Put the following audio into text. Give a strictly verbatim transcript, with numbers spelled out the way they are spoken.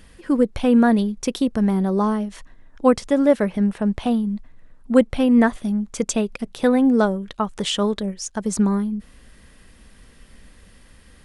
who would pay money to keep a man alive or to deliver him from pain would pay nothing to take a killing load off the shoulders of his mind.